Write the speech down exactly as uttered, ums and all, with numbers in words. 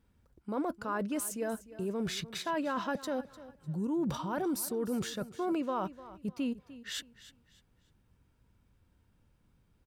मम कार्यस्य एवं शिक्षायाः च गुरुभारं सोढुं शक्नोमि वा इति